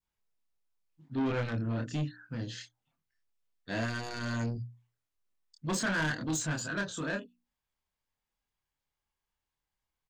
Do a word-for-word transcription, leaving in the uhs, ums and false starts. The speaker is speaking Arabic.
دور انا دلوقتي ماشي. آم، بص انا بص هسألك سؤال.